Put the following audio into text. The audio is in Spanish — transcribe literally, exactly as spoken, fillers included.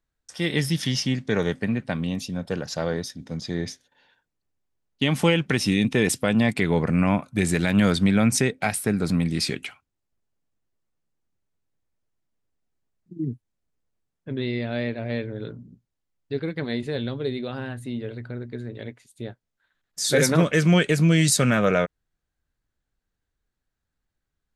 Es que es difícil, pero depende también si no te la sabes. Entonces, ¿quién fue el presidente de España que gobernó desde el año dos mil once hasta el dos mil dieciocho? Mm. Eh, A ver, a ver, el- yo creo que me dice el nombre y digo, ah, sí, yo recuerdo que ese señor existía. Es, Pero es mu- no, es muy, es muy sonado, la verdad.